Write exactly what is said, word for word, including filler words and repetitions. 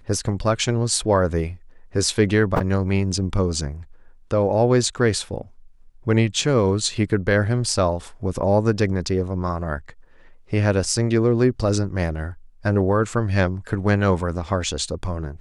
His complexion was swarthy, his figure by no means imposing, though always graceful. When he chose, he could bear himself with all the dignity of a monarch. He had a singularly pleasant manner, and a word from him could win over the harshest opponent.